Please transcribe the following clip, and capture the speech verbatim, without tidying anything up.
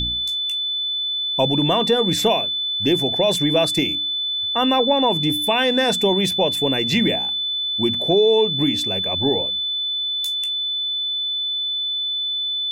Obudu Mountain Resort dey for Cross River State and na one of the finest tourist spots for Nigeria with cold breeze like abroad.